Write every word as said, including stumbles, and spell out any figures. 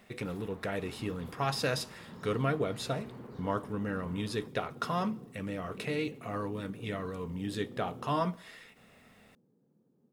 and a little guided healing process, go to my website, mark romero music dot com, M A R K R O M E R O music dot com.